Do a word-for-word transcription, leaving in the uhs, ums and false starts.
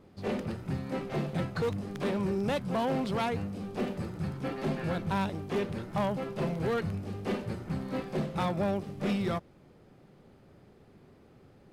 Cook them neck bones right. When I get off from work, I won't be a